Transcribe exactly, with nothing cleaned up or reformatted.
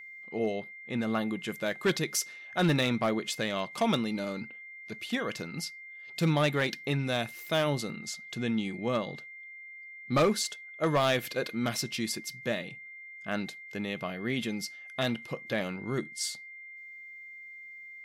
or, in the language of their critics, and the name by which they are commonly known, the Puritans, to migrate in their thousands to the New World. Most arrived at Massachusetts Bay and the nearby regions and put down roots.